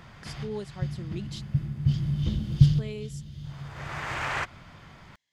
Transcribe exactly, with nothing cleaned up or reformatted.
school, it's hard to reach this place.